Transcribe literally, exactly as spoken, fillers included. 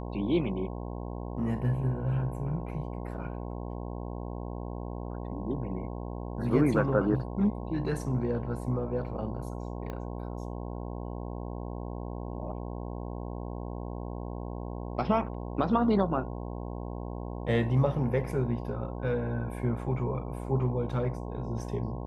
Die Jemini. Ja, das hat so wirklich gekracht. Die Jemini. Also jetzt was passiert? Ein Fünftel dessen wert, was sie mal wert waren. Das ist sehr, sehr krass. Was, ma was machen die nochmal? Äh, die machen Wechselrichter äh, für Foto Photovoltaiksysteme.